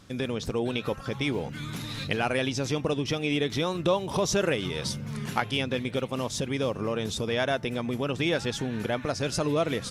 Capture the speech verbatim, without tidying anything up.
de nuestro único objetivo. En la realización, producción y dirección, don José Reyes. Aquí ante el micrófono, servidor Lorenzo de Ara. Tengan muy buenos días, es un gran placer saludarles.